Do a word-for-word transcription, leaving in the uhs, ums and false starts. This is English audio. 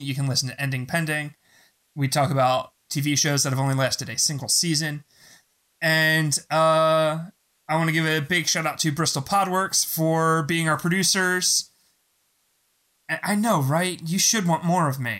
You can listen to Ending Pending. We talk about T V shows that have only lasted a single season. And uh, I want to give a big shout out to Bristol Podworks for being our producers. I know, right? You should want more of me.